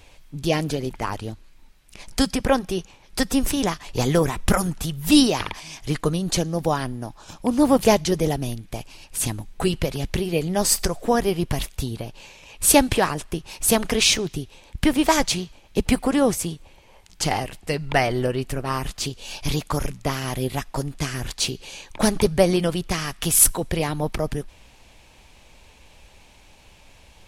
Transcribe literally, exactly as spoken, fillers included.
di Angelo e Dario. Tutti pronti? Tutti in fila? E allora pronti, via! Ricomincia un nuovo anno, un nuovo viaggio della mente. Siamo qui per riaprire il nostro cuore e ripartire. Siamo più alti, siamo cresciuti, più vivaci e più curiosi. Certo, è bello ritrovarci, ricordare, raccontarci. Quante belle novità che scopriamo proprio